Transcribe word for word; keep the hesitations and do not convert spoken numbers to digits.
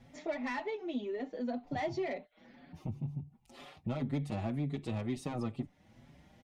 Thanks for having me. This is a pleasure. No, good to have you. Good to have you. Sounds like you've